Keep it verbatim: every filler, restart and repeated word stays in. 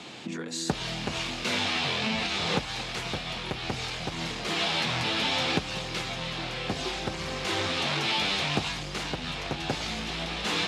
dangerous.